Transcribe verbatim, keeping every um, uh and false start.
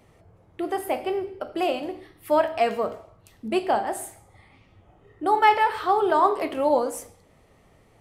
to the second plane forever, because no matter how long it rolls,